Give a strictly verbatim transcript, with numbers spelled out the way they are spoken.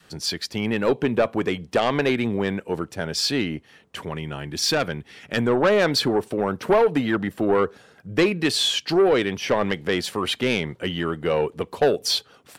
sixteen and opened up with a dominating win over Tennessee, twenty-nine to seven. And the Rams, who were four and twelve the year before, they destroyed in Sean McVay's first game a year ago the Colts,